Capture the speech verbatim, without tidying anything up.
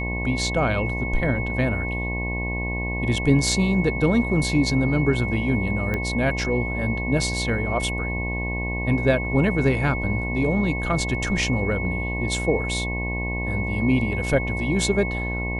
be styled the parent of anarchy. It has been seen that delinquencies in the members of the Union are its natural and necessary offspring, and that whenever they happen, the only constitutional remedy is force, and the immediate effect of the use of it,